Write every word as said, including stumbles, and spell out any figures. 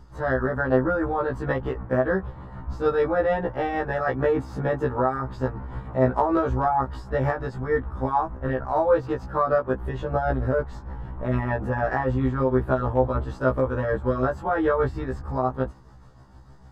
sorry, river, and they really wanted to make it better. So they went in and they like made cemented rocks, and and on those rocks they have this weird cloth, and it always gets caught up with fishing line and hooks. And uh, as usual, we found a whole bunch of stuff over there as well. That's why you always see this cloth